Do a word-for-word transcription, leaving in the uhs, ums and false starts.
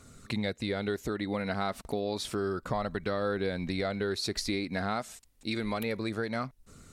Looking at the under thirty-one and a half goals for Connor Bedard and the under sixty-eight and a half. Even money, I believe, right now.